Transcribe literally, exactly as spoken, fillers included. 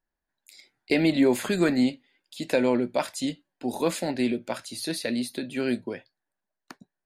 Emilio Frugoni quitte alors le parti pour refonder le Parti socialiste d'Uruguay.